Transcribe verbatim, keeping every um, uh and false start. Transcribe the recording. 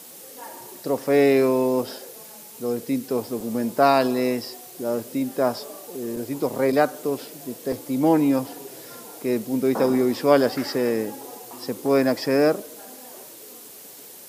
trofeos, los distintos documentales, las distintas, eh, los distintos relatos, testimonios que desde el punto de vista audiovisual así se, se pueden acceder.